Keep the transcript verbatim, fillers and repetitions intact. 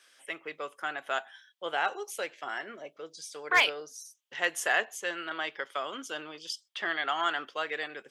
I think we both kind of thought, well, that looks like fun. Like, we'll just order right. those headsets and the microphones, and we just turn it on and plug it into the